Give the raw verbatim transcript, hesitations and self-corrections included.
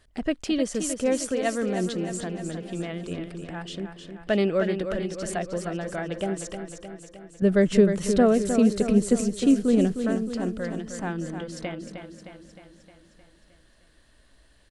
Epictetus has scarcely ever mentioned the sentiment of humanity and compassion, but in order to put his disciples on their guard against it. The virtue of the Stoics seems to consist chiefly in a firm temper and a sound understanding.